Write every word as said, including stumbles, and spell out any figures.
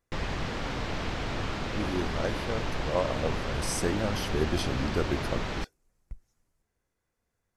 Uli Reichert war auch als Sänger schwäbischer Lieder bekannt.